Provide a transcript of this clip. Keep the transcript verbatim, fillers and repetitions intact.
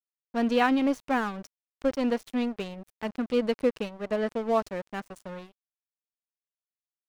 When the onion is browned, put in the string beans, and complete the cooking with a little water if necessary.